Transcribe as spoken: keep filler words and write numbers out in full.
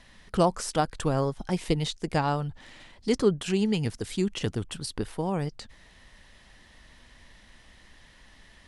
Clock struck twelve. I finished the gown, little dreaming of the future that was before it.